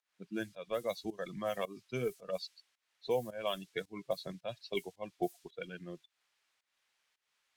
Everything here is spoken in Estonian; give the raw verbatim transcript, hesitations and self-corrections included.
Nad lendavad väga suurel määral töö pärast, Soome elanike hulgas on tähtsal kohal puhkuselennud.